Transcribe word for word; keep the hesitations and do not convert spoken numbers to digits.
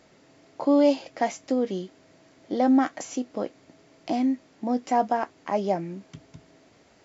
Kuih Kasturi, Lemak Siput and Murtabak Ayam.